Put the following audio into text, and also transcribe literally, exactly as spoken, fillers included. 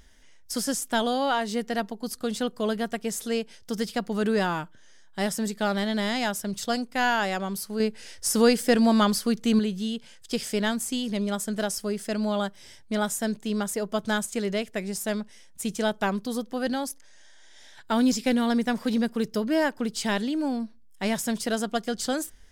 co se stalo a že teda pokud skončil kolega, tak jestli to teďka povedu já. A já jsem říkala, ne, ne, ne, já jsem členka a já mám svůj, svoji firmu, mám svůj tým lidí v těch financích, neměla jsem teda svoji firmu, ale měla jsem tým asi o patnácti lidech, takže jsem cítila tam tu zodpovědnost. A oni říkají, no ale my tam chodíme kvůli tobě a kvůli Charliemu. A já jsem včera zaplatil členství.